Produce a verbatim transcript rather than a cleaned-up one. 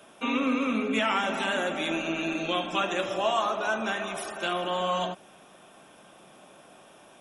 بعذاب وقد خاب من افترى